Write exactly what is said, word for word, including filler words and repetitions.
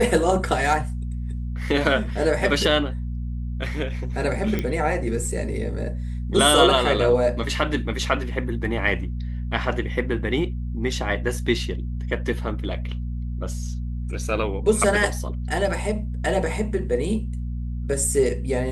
علاقة يعني. انا يا بحب باشا انا. انا بحب البانيه عادي، بس يعني ما- بص لا اقول لك لا لا لا حاجة. لا، هو مفيش حد مفيش حد بيحب البانيه عادي. اي حد بيحب البانيه مش عادي، ده سبيشال، انت كده بتفهم في الاكل. بس رسالة بص وحبيت انا اوصلها. انا بحب انا بحب البانيه، بس يعني